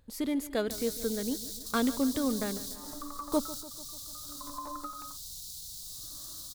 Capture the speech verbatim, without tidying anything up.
Insurance cover చేస్తుందని అనుకుంటూ ఉండాను.